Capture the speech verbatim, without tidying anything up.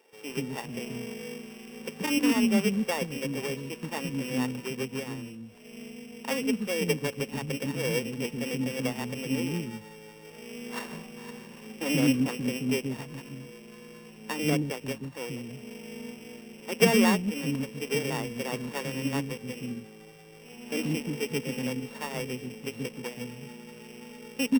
She's attacking. But sometimes I was frightened at the way she'd come to me after we were young. I was afraid of what would happen to her in case anything ever happened to me. And then something did happen. I met Doctor Foley. Adele liked him until she realized that I'd fallen in love with him. Then she kissed him in a childish, vicious way. He